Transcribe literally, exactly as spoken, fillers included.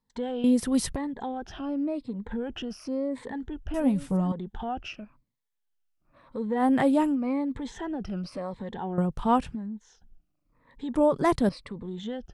days we spent our time making purchases and preparing for our departure. Then a young man presented himself at our apartments. He brought letters to Brigitte.